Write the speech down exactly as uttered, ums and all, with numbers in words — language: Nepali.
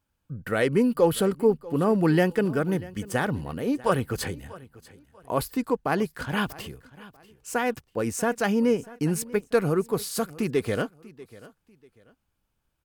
ड्राइभिङ कौशलको पुनः मूल्याङ्कन गर्ने विचार मनै परेको छैन। अस्तिको पाली खराब थियो। सायद पैसा चाहिने इन्स्पेक्टरहरूको सख्ती देखेर।